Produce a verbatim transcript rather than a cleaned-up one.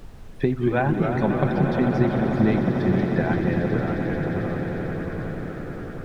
Februari kan achtentwintig of negenentwintig dagen hebben.